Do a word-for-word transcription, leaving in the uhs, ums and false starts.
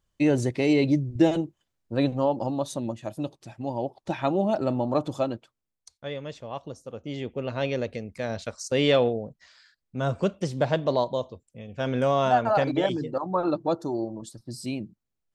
ذكيه جدا، لدرجه ان هم هم اصلا مش عارفين يقتحموها، واقتحموها لما مراته خانته. ايوه ماشي، هو عقل استراتيجي وكل حاجه، لكن كشخصيه وما كنتش بحب لقطاته يعني، فاهم اللي لا هو لا كان بيجي جامد، كده. ده هم اللي اخواته مستفزين.